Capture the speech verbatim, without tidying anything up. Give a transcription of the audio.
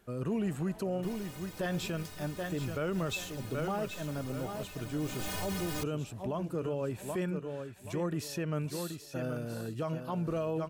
Uh, Roelie Vuitton, Tension en Tim Beumers op de mic. En dan hebben we nog als producers Andel Drums, Blanke Roy, Finn, Jordy Simmons, uh, Young Ambro,